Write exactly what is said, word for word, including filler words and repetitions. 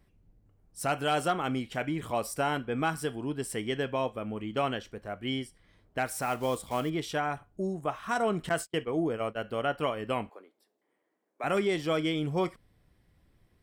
صدر اعظم امیرکبیر خواستند به محض ورود سید باب و مریدانش به تبریز در سربازخانه شهر او و هر آن کس که به او ارادت دارد را اعدام کنید. برای اجرای این حکم